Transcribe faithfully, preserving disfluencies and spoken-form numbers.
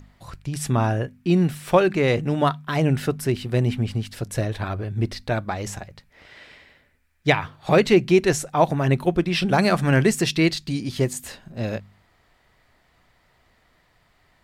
diesmal in Folge Nummer einundvierzig, wenn ich mich nicht verzählt habe, mit dabei seid. Ja, heute geht es auch um eine Gruppe, die schon lange auf meiner Liste steht, die ich jetzt äh,